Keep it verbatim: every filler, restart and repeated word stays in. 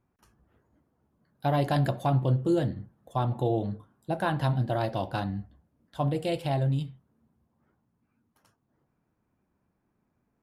อะไรกันกับความปนเปื้อนความโกงและการทำอันตรายต่อกันทอมได้แก้แค้นแล้วนี่